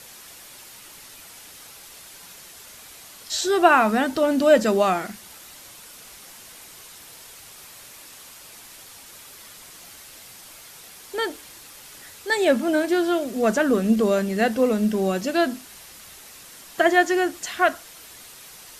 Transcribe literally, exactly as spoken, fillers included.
是吧？原来多伦多也叫沃尔。那那也不能就是我在伦敦，你在多伦多，这个大家这个差